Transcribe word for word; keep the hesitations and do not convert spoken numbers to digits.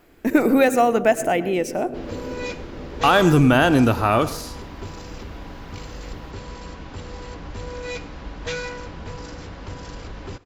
Who has all the best ideas, huh? I'm the man in the house.